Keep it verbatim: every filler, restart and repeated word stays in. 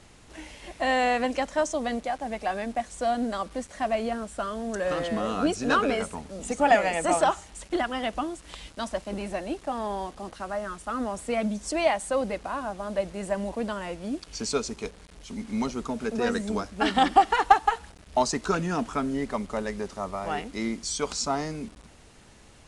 Euh, vingt-quatre heures sur vingt-quatre avec la même personne, en plus travailler ensemble. Franchement, euh, oui, dis non, la vraie mais réponse. C'est quoi la vraie réponse? C'est ça, c'est la vraie réponse. Non, ça fait des années qu'on qu'on travaille ensemble. On s'est habitué à ça au départ, avant d'être des amoureux dans la vie. C'est ça, c'est que moi, je veux compléter avec toi. On s'est connus en premier comme collègues de travail. Ouais. Et sur scène,